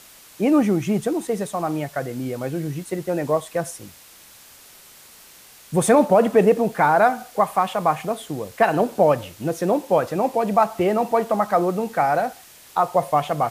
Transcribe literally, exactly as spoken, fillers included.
E no jiu-jitsu, eu não sei se é só na minha academia, mas o jiu-jitsu ele tem um negócio que é assim. Você não pode perder para um cara com a faixa abaixo da sua. Cara, não pode. Você não pode. Você não pode bater, não pode tomar calor de um cara com a faixa abaixo